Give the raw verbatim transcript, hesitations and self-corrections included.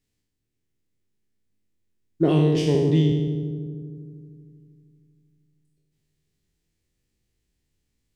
لا هم مش موجودين.